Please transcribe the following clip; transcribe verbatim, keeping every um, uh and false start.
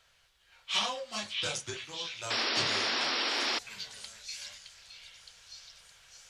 How much does the Lord love prayer?